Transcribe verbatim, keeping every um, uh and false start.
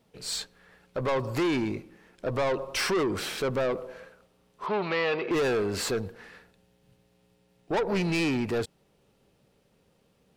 about thee, about truth, about who man is, and what we need as